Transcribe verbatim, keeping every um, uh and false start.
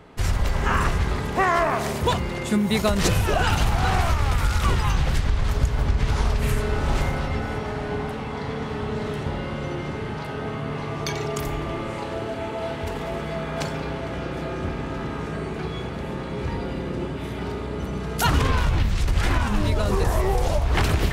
준비가 안 됐어. 준비가 안 됐어.